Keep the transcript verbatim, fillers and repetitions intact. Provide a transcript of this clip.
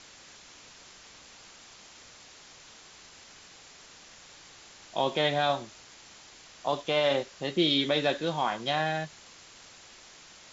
Ok không? Ok, thế thì bây giờ cứ hỏi nha.